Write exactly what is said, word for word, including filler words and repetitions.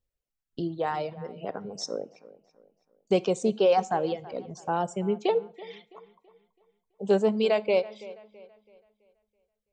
Y ya ellos me dijeron eso de que, de que sí, que ellas sabían que él me estaba haciendo infiel. Entonces mira que